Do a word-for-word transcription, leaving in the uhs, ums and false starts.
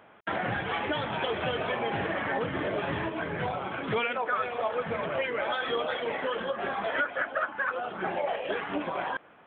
Go on, go on.